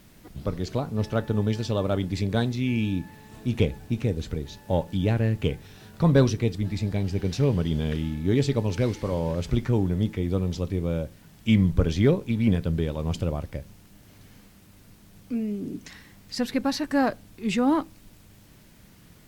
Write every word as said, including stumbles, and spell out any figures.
Perquè, esclar, no es tracta només de celebrar vint-i-cinc anys i... I què? I què després? O i ara què? Com veus aquests vint-i-cinc anys de cançó, Marina? I jo ja sé com els veus, però explica una mica i dona'ns la teva impressió i vine també a la nostra barca. Mm, saps què passa? Que jo